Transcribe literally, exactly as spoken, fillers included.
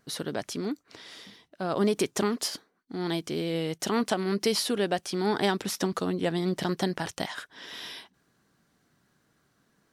sur le bâtiment. Euh, on était trente. On a été trente à monter sur le bâtiment et en plus, donc, il y avait une trentaine par terre.